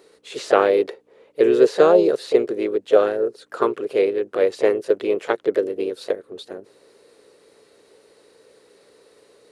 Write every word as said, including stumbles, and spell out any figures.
She sighed. It was a sigh of sympathy with Giles, complicated by a sense of the intractability of circumstance.